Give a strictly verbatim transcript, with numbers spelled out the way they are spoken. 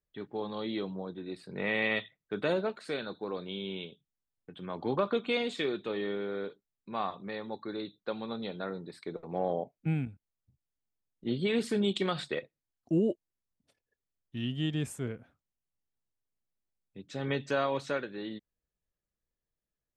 旅行のいい思い出ですね。大学生の頃に、えっと、まあ、語学研修という、まあ、名目で行ったものにはなるんですけども、うん。イギリスに行きまして、お、イギリス。めちゃめちゃおしゃれでいい